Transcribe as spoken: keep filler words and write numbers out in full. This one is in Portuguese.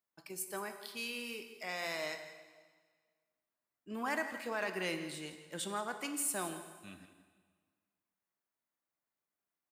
A questão é que, eh não era porque eu era grande, eu chamava atenção. Uhum.